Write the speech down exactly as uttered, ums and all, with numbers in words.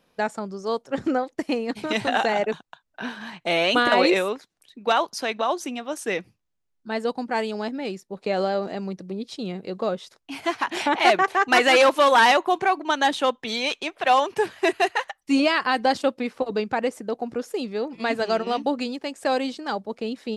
da ação dos outros, não tenho, zero. É, então, Mas- eu igual, sou igualzinha a você. Mas eu compraria um Hermès, porque ela é muito bonitinha, eu gosto. É, mas aí eu vou lá, eu compro alguma na Shopee e pronto. Se a, a da Shopee for bem parecida, eu compro sim, viu? Mas agora o Uhum. Lamborghini tem que ser original, porque, enfim,